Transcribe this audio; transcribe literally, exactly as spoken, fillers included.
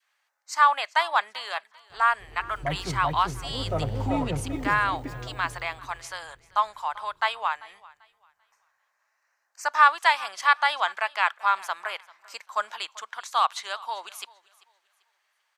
ชาวเน็ตไต้หวันเดือดลั่นนักดนตรีชาวออสซี่ติดโควิด สิบเก้า ที่มาแสดงคอนเสิร์ตต้องขอโทษไต้หวันสภาวิจัยแห่งชาติไต้หวันประกาศความสำเร็จคิดค้นผลิตชุดทดสอบเชื้อโควิด สิบเก้า